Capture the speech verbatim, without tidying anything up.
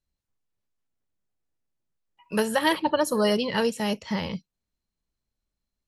بس ده احنا كنا صغيرين قوي ساعتها يعني.